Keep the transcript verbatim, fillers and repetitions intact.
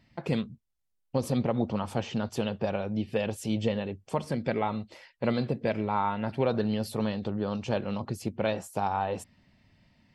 che ho sempre avuto una fascinazione per diversi generi, forse per la, veramente per la natura del mio strumento, il violoncello, no? Che si presta a